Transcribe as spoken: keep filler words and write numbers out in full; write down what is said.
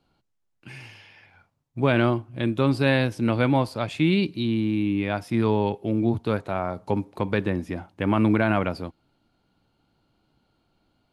Bueno, entonces nos vemos allí y ha sido un gusto esta com- competencia. Te mando un gran abrazo.